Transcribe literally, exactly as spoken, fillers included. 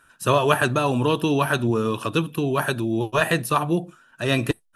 سواء واحد بقى ومراته، واحد وخطيبته، واحد وواحد صاحبه، ايا كان.